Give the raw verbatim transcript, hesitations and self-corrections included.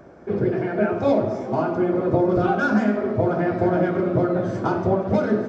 Three and a half out four. On three and a quarter, four and a half, four and a half, four and a half, four and a quarter, on four and a quarter.